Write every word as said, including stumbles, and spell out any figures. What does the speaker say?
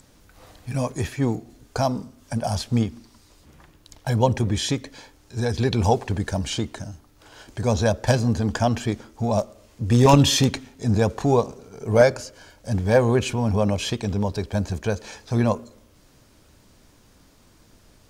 You know, if you come and ask me, I want to be Sikh, there's little hope to become Sikh, huh? Because there are peasants in country who are beyond Sikh in their poor rags, and very rich women who are not Sikh in the most expensive dress. So, you know,